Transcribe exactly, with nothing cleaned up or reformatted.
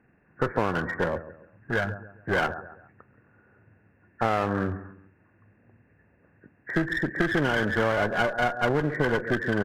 performance show. Yeah. Yeah. Um, Truth and I enjoy, I, I, I wouldn't say that Truth